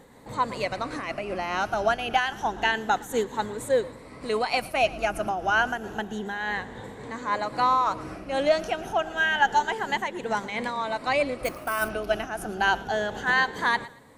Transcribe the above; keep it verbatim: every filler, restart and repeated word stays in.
ความละเอียดมันต้องหายไปอยู่แล้วแต่ว่าในด้านของการแบบสื่อความรู้สึกหรือว่าเอฟเฟกต์อยากจะบอกว่ามันมันดีมากนะคะแล้วก็เนื้อเรื่องเข้มข้นมากแล้วก็ไม่ทำให้ใครผิดหวังแน่นอนแล้วก็อย่าลืมติดตามดูกันนะคะสำหรับเออภาคพาร์ท